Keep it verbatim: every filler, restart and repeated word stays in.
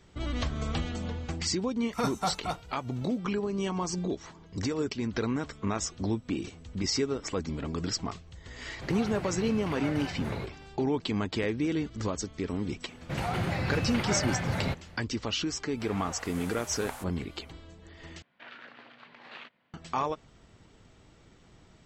Сегодня в выпуске. Обгугливание мозгов. Делает ли интернет нас глупее? Беседа с Владимиром Гадрисман. Книжное обозрение Марины Ефимовой. Уроки Макиавелли в двадцать первом веке. Картинки с выставки. Антифашистская германская эмиграция в Америке. Алла